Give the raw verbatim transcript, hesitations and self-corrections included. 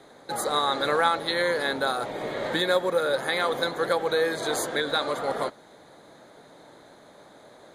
It's, um, and around here, and uh, being able to hang out with him for a couple of days just made it that much more comfortable.